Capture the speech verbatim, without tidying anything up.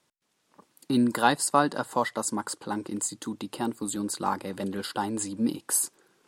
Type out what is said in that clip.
In Greifswald erforscht das Max-Planck-Institut die Kernfusionslage Wendelstein sieben X.